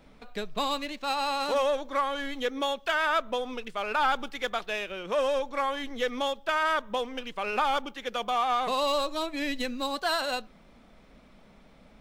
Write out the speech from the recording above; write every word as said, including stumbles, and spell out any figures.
Que bon mirifa. Oh, grand unier monta, bon mirifa, la boutique est par terre. Oh, grand unier monta, bon mirifa, la boutique est en bas. Oh, grand unier monta.